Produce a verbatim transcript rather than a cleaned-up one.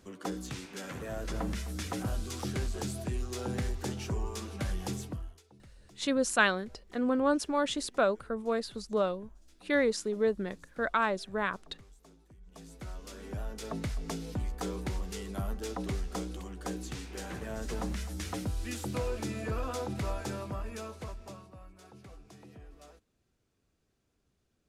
Только тебя рядом, на душе застыла эта черная тьма. She was silent, and when once more she spoke, her voice was low, curiously rhythmic, her eyes rapt.